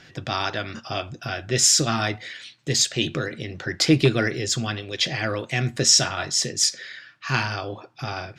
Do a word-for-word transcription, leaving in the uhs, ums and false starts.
At the bottom of uh, this slide, this paper in particular is one in which Arrow emphasizes how uh,